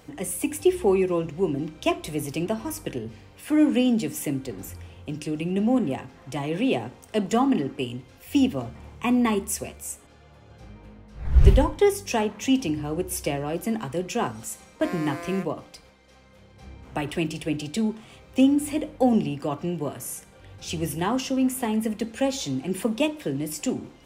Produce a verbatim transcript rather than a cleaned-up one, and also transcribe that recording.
A sixty-four-year-old woman kept visiting the hospital for a range of symptoms, including pneumonia, diarrhea, abdominal pain, fever, and night sweats. The doctors tried treating her with steroids and other drugs, but nothing worked. By twenty twenty-two, things had only gotten worse. She was now showing signs of depression and forgetfulness too.